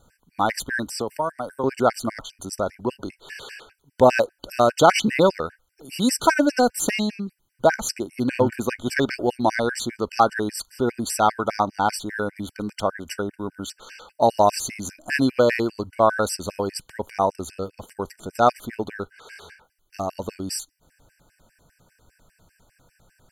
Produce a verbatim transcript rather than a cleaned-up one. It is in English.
my experience so far might throw you out some options is that he will be. But uh, Josh Naylor, he's kind of in that same basket, you know, because like you say about Will Myers, who the Padres clearly soured on last year, and he's been the target of trade rumors all offseason anyway. Lagares is always profiled as a, a fourth or fifth outfielder, uh, although he's